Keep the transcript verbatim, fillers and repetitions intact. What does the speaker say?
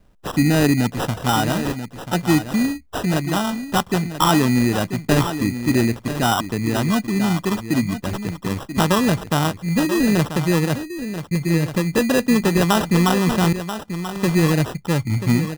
στην έρημο της Σαχάρα, και εκεί συναντά κάποιον άλλον ήρωα που πέφτει κυριολεκτικά από τον ουρανό που είναι ο μικρός πρίγκιπας κι αυτός. Παρ' όλα αυτά δεν είναι αυτοβιογραφικό, δεν πρέπει να το διαβάσουμε μάλλον σαν αυτοβιογραφικό.